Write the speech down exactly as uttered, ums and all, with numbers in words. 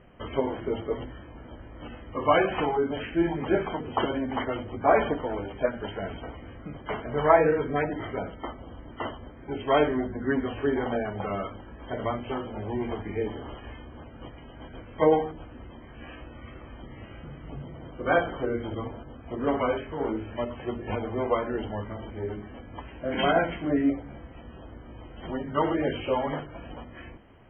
solar system. A bicycle is extremely difficult to study because the bicycle is ten percent and the rider is ninety percent. This rider with degrees of freedom and uh, kind of uncertain rules of behavior. So, so that's a criticism. The real bicycle is much, the real rider is more complicated. And lastly, we, nobody has shown